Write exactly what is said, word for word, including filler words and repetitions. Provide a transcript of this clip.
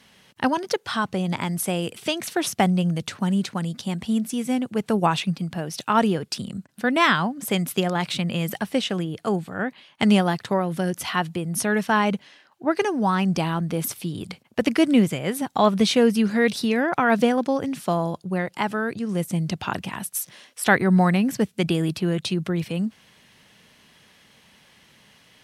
I wanted to pop in and say thanks for spending the twenty twenty campaign season with the Washington Post audio team. For now, since the election is officially over and the electoral votes have been certified, we're going to wind down this feed. But the good news is all of the shows you heard here are available in full wherever you listen to podcasts. Start your mornings with the Daily two oh two Briefing.